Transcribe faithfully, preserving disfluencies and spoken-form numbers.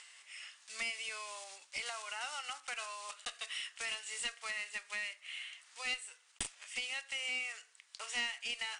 medio elaborado, ¿no? Pero, pero sí se puede, se puede. Pues, fíjate, o sea, y na,